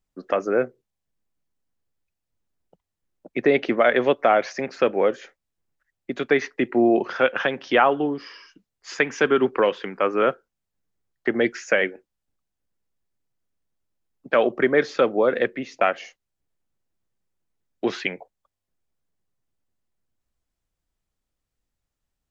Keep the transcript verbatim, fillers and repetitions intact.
Estás a ver? E tem aqui, vai- eu vou dar cinco sabores e tu tens que, tipo, ra- ranqueá-los sem saber o próximo, estás a ver? Que meio que segue. Então, o primeiro sabor é pistache, o cinco.